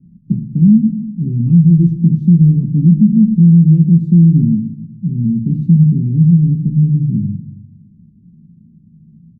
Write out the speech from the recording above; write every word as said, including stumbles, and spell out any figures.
Per tant, la màgia discursiva de la política troba aviat el seu límit en la mateixa naturalesa de la tecnologia.